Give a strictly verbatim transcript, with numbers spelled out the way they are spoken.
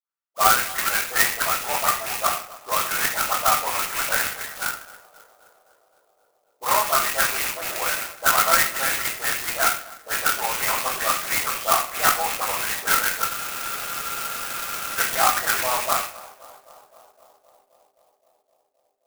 Valmistuneet seitsemän lokakuuta tuhatyhdeksänsataakolmekymmentäyhdeksän. Kun ottamiseen puhuen, tämä kaikki merkitsee sitä, että Suomi on sotilasliitossa ja kohtalon yhteydessä. Ja Akselvalta